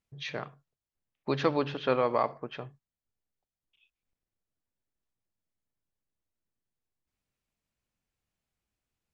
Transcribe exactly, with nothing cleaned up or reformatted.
अच्छा, पूछो पूछो, चलो अब आप पूछो।